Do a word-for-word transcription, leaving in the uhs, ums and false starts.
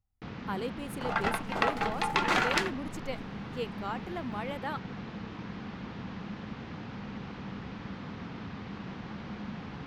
அலைபேசில பேசிக்கிட்டே பாஸ்கெட்ல வேலைய முடிச்சிட்டேன். என் காட்டுல மழை தான்.